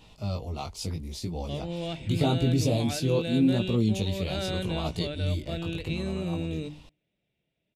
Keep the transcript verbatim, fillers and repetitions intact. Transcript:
uh, o Lax che dir si voglia, di Campi Bisenzio in provincia di Firenze. Lo trovate lì, ecco perché non avevamo lì.